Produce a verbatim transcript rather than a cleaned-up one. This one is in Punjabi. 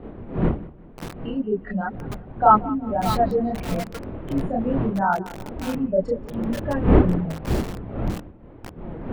ਇਹ ਦੇਖਣਾ ਕਾਫ਼ੀ ਨਿਰਾਸ਼ਾਜਨਕ ਹੈ ਕਿ ਸਮੇਂ ਦੇ ਨਾਲ ਮੇਰੀ ਬਚਤ ਕਿੰਨੀ ਘੱਟ ਗਈ ਹੈ।